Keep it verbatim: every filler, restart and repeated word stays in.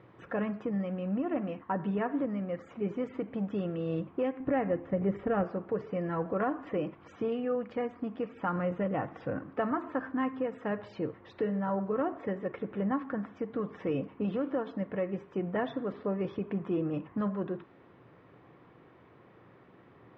с карантинными мерами, объявленными в связи с эпидемией, и отправятся ли сразу после инаугурации все ее участники в самоизоляцию. Томас Сахнакия сообщил, что инаугурация закреплена в Конституции, ее должны провести даже в условиях эпидемии, но будут